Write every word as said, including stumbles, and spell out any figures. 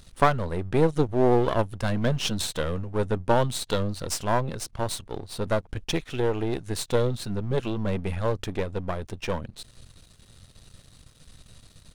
Finally, build the wall of dimension stone with the bond stones as long as possible, so that particularly the stones in the middle may be held together by the joints.